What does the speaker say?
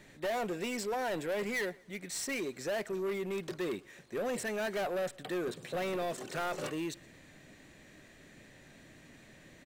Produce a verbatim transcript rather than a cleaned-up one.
down to these lines right here, you can see exactly where you need to be. The only thing I got left to do is plane off the top of these